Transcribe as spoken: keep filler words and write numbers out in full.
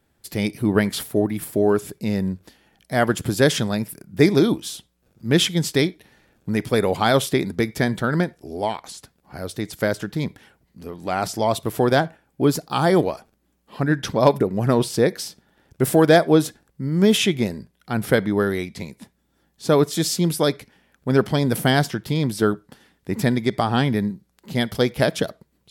State, who ranks forty-fourth in average possession length, they lose. Michigan State, when they played Ohio State in the Big Ten tournament, lost. Ohio State's a faster team. The last loss before that was Iowa, one twelve to one oh six. Before that was Michigan on February eighteenth. So it just seems like when they're playing the faster teams, they're they tend to get behind and can't play catch up.